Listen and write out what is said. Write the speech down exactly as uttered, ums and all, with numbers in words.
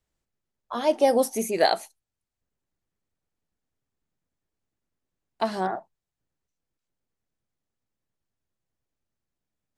Ay, qué agusticidad. Ajá.